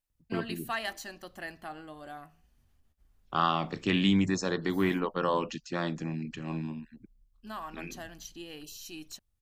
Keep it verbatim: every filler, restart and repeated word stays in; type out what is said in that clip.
Non li fai a centotrenta all'ora. Ah, perché il limite sarebbe quello, però oggettivamente non, cioè, non- No, non non- c'è, non ci riesci.